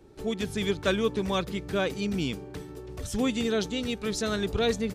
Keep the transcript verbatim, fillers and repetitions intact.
входятся и вертолеты марки Ка и Ми. В свой день рождения и профессиональный праздник